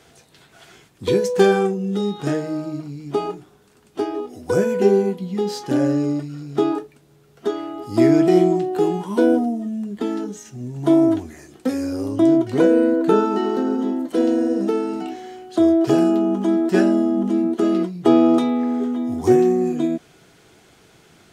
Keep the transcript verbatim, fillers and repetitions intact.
Just tell me, babe, where did you stay? You didn't come home this morning till the break of day. So tell me, tell me, baby, where?